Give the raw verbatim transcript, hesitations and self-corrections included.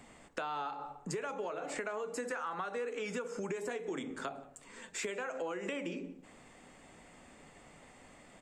তা যেটা বলা সেটা হচ্ছে যে আমাদের এই যে ফুড এসআই পরীক্ষা সেটার অলরেডি